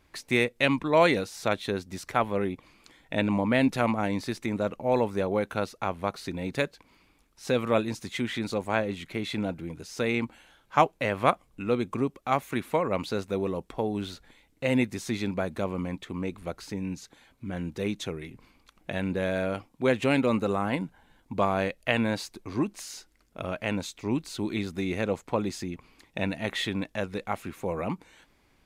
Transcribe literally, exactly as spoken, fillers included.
Employers such as Discovery and Momentum are insisting that all of their workers are vaccinated. Several institutions of higher education are doing the same. However, lobby group AfriForum says they will oppose any decision by government to make vaccines mandatory. And uh, we're joined on the line by Ernest Roots, uh, Ernest Roots, who is the head of policy and action at the AfriForum.